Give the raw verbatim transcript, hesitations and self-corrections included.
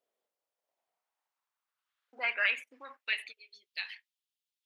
D'accord, explique-moi pourquoi est-ce qu'il est bizarre?